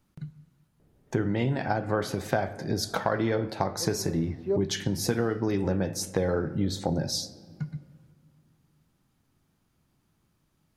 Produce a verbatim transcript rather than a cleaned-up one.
Their main adverse effect is cardiotoxicity, which considerably limits their usefulness.